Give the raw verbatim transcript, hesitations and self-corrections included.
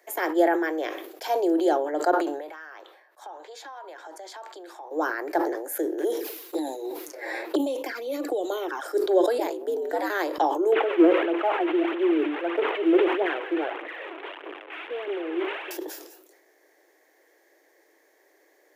ภาษาเยอรมันเนี่ยแค่นิ้วเดียวแล้วก็บินไม่ได้ของที่ชอบเนี่ยเขาจะชอบกินของหวานกับหนังสืออืมอเมริกานี่น่ากลัวมากอะคือตัวก็ใหญ่บินก็ได้ออกลูกก็เยอะแล้วก็อายุยืนแล้วก็กินได้ทุกอย่างคือแบบเชื่อหนู